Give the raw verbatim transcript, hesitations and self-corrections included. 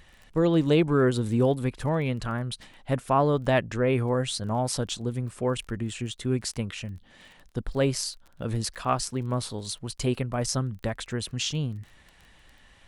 Early laborers of the old Victorian times had followed that dray horse and all such living force producers to extinction. The place of his costly muscles was taken by some dexterous machine.